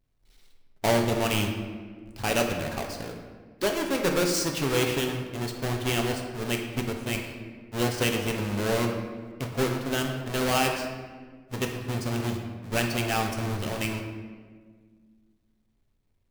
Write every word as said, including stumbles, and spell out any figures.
all of the money tied up in their household. Don't you think that this situation in this quarantine almost will make people think real estate is even more important to them in their lives? The difference between someone who's renting now and someone who's owning